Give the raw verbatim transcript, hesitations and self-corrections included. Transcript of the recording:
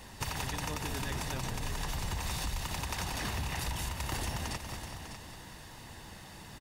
We can go to the next level.